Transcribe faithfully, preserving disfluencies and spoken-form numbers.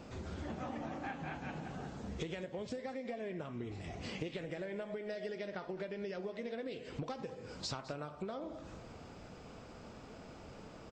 ඒ කියන්නේ පොන්සේකාගෙන් ගැලවෙන්න හම්බෙන්නේ නැහැ. ඒ කියන්නේ ගැලවෙන්න හම්බෙන්නේ නැහැ කියලා කියන්නේ කකුල් කැඩෙන්න යවුවා කියන එක නෙමෙයි. මොකද්ද? සටනක් නම්